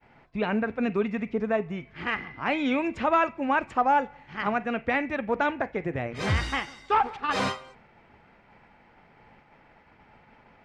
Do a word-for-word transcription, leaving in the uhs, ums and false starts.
তুই আন্ডারপ্যানে দড়ি যদি কেটে দেয় দিক, আই ইয়ং ছাবাল কুমার ছাবাল আমার যেন প্যান্টের বোতামটা কেটে দেয়।